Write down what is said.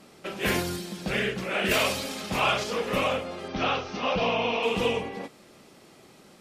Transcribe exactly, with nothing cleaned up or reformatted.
Ми проємо нашу кров за свободу.